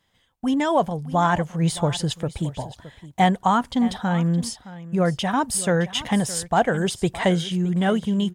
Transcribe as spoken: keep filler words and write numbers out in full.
We know of a lot of resources for people, and oftentimes your job search kind of sputters because you know you need